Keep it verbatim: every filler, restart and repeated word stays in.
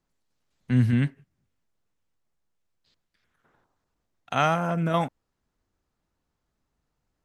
Uhum. Ah, não.